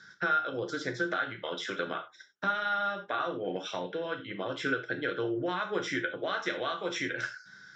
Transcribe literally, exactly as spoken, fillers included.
他我之前是打羽毛球的嘛，他把我好多羽毛球的朋友都挖过去了，挖角挖过去了。